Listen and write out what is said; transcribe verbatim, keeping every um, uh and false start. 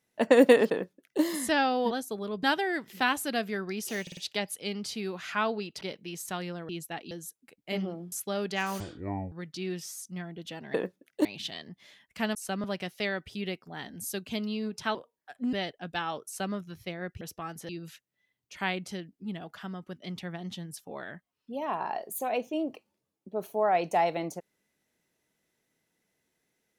So let's a little another facet of your research gets into how we get these cellular disease that is and mm-hmm. slow down, reduce neurodegeneration, kind of some of like a therapeutic lens. So can you tell a bit about some of the therapy responses you've tried to, you know, come up with interventions for? Yeah. So I think before I dive into